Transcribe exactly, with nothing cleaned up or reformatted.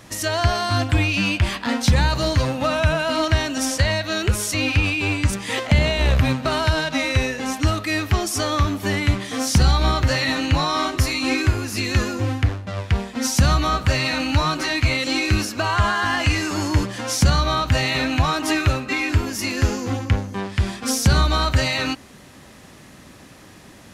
Disagree. I travel the world and the seven seas. Everybody's looking for something. Some of them want to use you. Some of them want to get used by you. Some of them want to abuse you. Some of them